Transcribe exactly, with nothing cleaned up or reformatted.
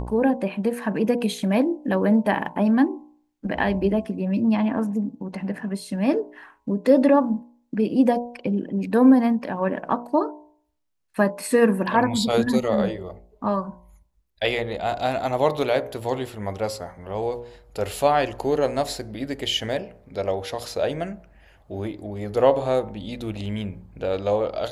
كورة تحدفها بإيدك الشمال لو أنت أيمن، بقى بإيدك اليمين يعني قصدي، وتحدفها بالشمال وتضرب بإيدك الدوميننت أو الأقوى، فتسيرف الحركة دي كلها المسيطرة، سيرف. أيوة. اه. أي يعني أ- أ- أنا برضو لعبت فولي في المدرسة، اللي هو ترفعي الكورة لنفسك بإيدك الشمال ده لو شخص أيمن، و- ويضربها بإيده اليمين ده لو